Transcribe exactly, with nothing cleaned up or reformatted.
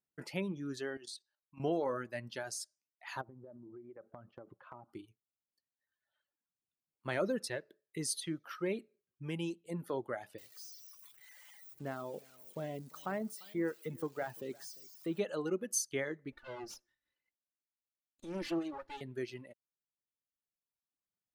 retain users more than just having them read a bunch of copy. My other tip is to create mini infographics. Now, when clients hear infographics, they get a little bit scared because usually what they envision is